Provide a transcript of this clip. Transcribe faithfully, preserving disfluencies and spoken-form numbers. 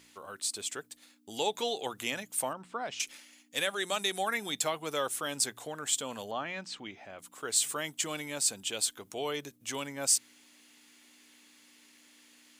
Arts District, local, organic, farm fresh. And every Monday morning, we talk with our friends at Cornerstone Alliance. We have Chris Frank joining us and Jessica Boyd joining us.